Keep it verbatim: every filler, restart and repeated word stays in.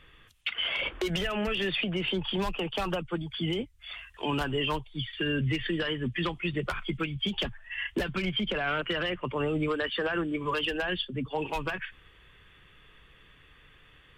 Eh bien, moi, je suis définitivement quelqu'un d'apolitisé. On a des gens qui se désolidarisent de plus en plus des partis politiques. La politique, elle a intérêt quand on est au niveau national, au niveau régional, sur des grands, grands axes.